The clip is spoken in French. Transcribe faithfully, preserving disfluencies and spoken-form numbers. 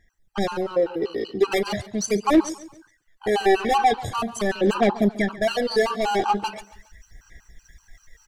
euh, de manière conséquente euh, leur empreinte, leur empreinte carbone, leur euh, impact.